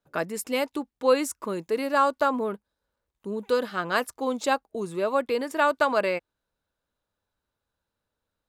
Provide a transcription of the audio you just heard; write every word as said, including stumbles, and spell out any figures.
म्हाका दिसलें तूं पयस खंय तरी रावता म्हूण. तूं तर हांगांच कोनशाक उजवे वटेनच रावता मरे.